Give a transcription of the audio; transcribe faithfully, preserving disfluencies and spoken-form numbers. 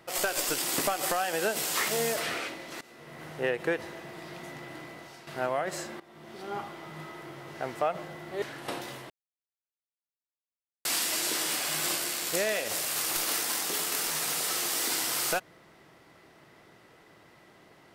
That's the front frame, is it? Yeah. Yeah, good. No worries. No. Having fun? Yeah. Yeah. That